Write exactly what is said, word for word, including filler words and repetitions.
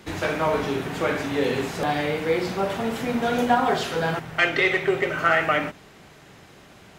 Technology for twenty years. I raised about twenty-three million dollars for them. I'm David Guggenheim. I'm